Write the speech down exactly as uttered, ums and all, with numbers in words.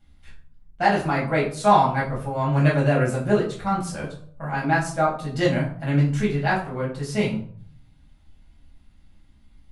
That is my great song I perform whenever there is a village concert, or I am asked out to dinner and am entreated afterward to sing.